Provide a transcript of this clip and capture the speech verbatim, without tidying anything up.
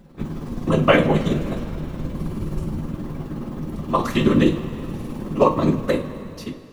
เหมือนไปหัวหินลองคิดดูดิรถมันติดชิด